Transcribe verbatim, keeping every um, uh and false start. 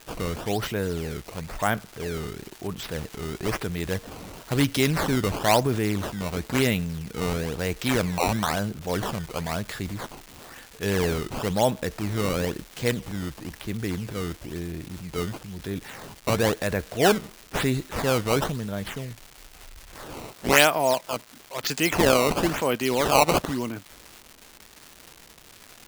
før forslaget kom frem øh, onsdag øh, eftermiddag, har vi igen set, at fagbevægelsen og regeringen øh, reagerer meget, meget voldsomt og meget kritisk. Øh, som om, at det her kan blive et kæmpe indgreb øh, i den danske model. Og der, er der grund til så voldsom en reaktion? Ja, og, og, og til det kan jeg også tilføje, det er jo også arbejdsgiverne.